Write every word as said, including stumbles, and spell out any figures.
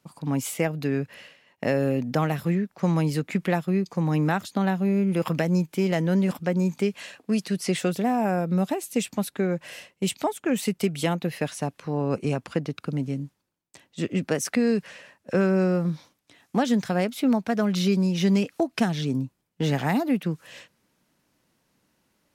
comment ils servent de, euh, dans la rue, comment ils occupent la rue, comment ils marchent dans la rue, l'urbanité, la non-urbanité. Oui, toutes ces choses-là euh, me restent et je pense que, et je pense que c'était bien de faire ça pour, et après d'être comédienne. Je, parce que euh, moi, je ne travaille absolument pas dans le génie. Je n'ai aucun génie. J'ai rien du tout.